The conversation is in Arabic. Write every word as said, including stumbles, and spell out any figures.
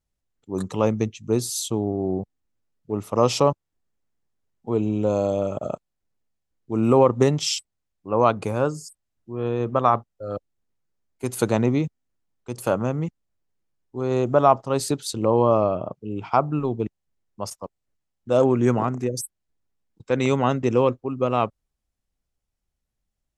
وانكلاين بنش بريس و... والفراشه وال... واللور بنش اللي هو على الجهاز. وبلعب كتف جانبي، كتف امامي، وبلعب ترايسبس اللي هو بالحبل وبالمسطره. ده اول يوم عندي اصلا. وتاني يوم عندي اللي هو البول، بلعب